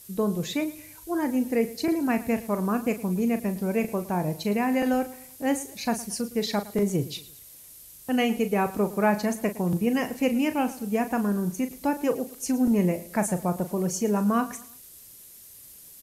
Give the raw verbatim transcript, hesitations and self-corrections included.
Dondușeni, una dintre cele mai performante combine pentru recoltarea cerealelor, S șase sute șaptezeci. Înainte de a procura această combină, fermierul a studiat amănunțit toate opțiunile ca să poată folosi la max